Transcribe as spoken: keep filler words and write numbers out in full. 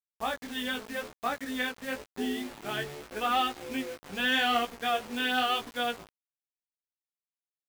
Pagrietiet, pagrietiet tikai krāsni, neapgad, neapgad.